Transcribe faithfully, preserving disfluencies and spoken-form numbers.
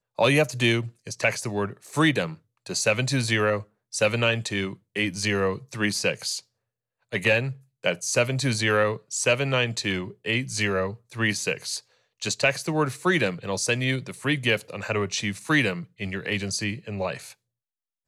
All you have to do is text the word FREEDOM to seven two zero, seven nine two, eight zero three six. Again, that's seven two zero, seven nine two, eight zero three six. Just text the word FREEDOM and I'll send you the free gift on how to achieve freedom in your agency and life.